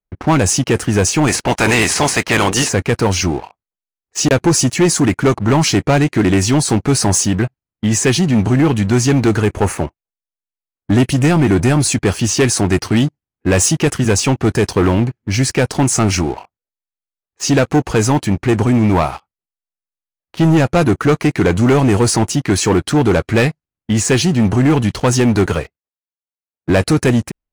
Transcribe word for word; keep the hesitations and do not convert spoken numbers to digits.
Point la cicatrisation est spontanée et sans séquelles en dix à quatorze jours. Si la peau située sous les cloques blanches est pâle et que les lésions sont peu sensibles, il s'agit d'une brûlure du deuxième degré profond. L'épiderme et le derme superficiel sont détruits, la cicatrisation peut être longue, jusqu'à trente-cinq jours. Si la peau présente une plaie brune ou noire, qu'il n'y a pas de cloque et que la douleur n'est ressentie que sur le tour de la plaie, il s'agit d'une brûlure du troisième degré. La totalité